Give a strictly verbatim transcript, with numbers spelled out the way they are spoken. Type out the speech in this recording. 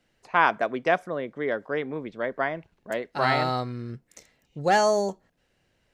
have that we definitely agree are great movies, right, Brian? Right, Brian? Um, well,